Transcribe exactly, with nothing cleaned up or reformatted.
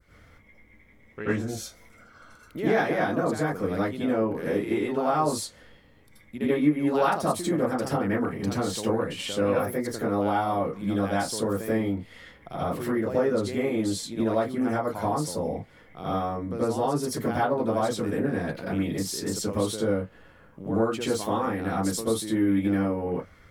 reasons. Yeah, yeah, yeah, no, exactly. Like, like you know, it, it allows, you know, you, you laptops too don't have a ton of memory and a ton of storage. So I think it's going to allow, you know, that sort of thing uh, for you to play those games, you know, like you would have a console. Um, but as long as it's a compatible device over the internet, I mean, it's it's supposed to work just fine. Um, it's supposed to, you know,